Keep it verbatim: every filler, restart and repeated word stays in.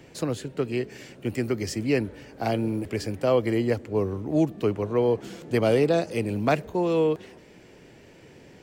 Eso no es cierto que yo entiendo que si bien han presentado querellas por hurto y por robo de madera, en el marco